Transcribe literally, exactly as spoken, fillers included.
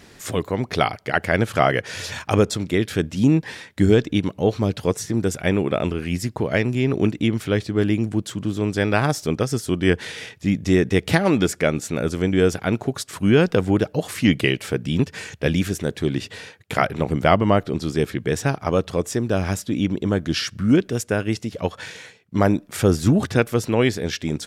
Vollkommen klar, gar keine Frage. Aber zum Geldverdienen gehört eben auch mal trotzdem das eine oder andere Risiko eingehen und eben vielleicht überlegen, wozu du so einen Sender hast. Und das ist so der, die, der, der Kern des Ganzen. Also wenn du dir das anguckst, früher, da wurde auch viel Geld verdient. Da lief es natürlich gerade noch im Werbemarkt und so sehr viel besser. Aber trotzdem, da hast du eben immer gespürt, dass da richtig auch man versucht hat, was Neues entstehen zu